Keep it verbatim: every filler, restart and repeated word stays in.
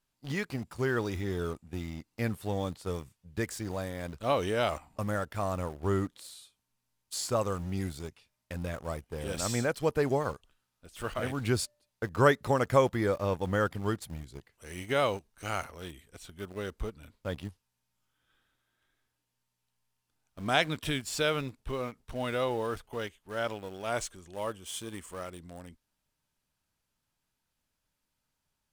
you can clearly hear the influence of Dixieland. Oh, yeah. Americana, roots, Southern music, and that right there. Yes. And I mean, that's what they were. That's right. They were just a great cornucopia of American roots music. There you go. Golly, that's a good way of putting it. Thank you. A magnitude seven point oh earthquake rattled Alaska's largest city Friday morning.